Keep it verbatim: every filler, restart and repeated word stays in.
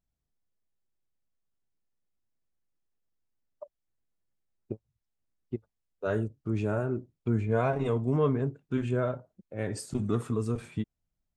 Que daí tu já, tu já, em algum momento, tu já é, estudou filosofia.